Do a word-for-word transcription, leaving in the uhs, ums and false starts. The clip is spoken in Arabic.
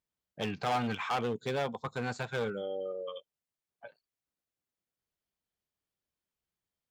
ال- طبعا الحر وكده، بفكر ان انا اسافر.